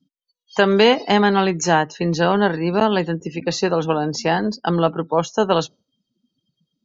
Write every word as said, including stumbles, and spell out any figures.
També hem analitzat fins a on arriba la identificació dels valencians amb la proposta de les